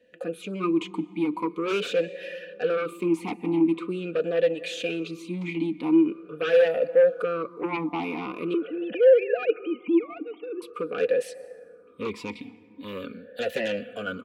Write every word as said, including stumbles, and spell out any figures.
consumer, which could be a corporation. A lot of things happen in between, but not an exchange. It's usually done via a broker or via any providers. Yeah, exactly. Um, and I think on, on an